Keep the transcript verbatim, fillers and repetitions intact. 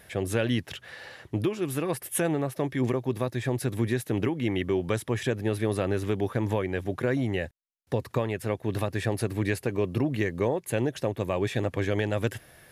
za litr. Duży wzrost cen nastąpił w roku dwa tysiące dwudziestym drugim i był bezpośrednio związany z wybuchem wojny w Ukrainie. Pod koniec roku dwa tysiące dwudziestego drugiego ceny kształtowały się na poziomie nawet